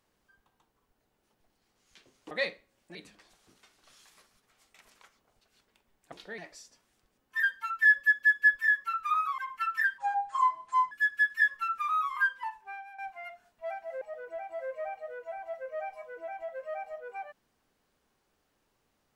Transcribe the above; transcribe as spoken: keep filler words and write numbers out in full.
Okay, neat. Great. Next.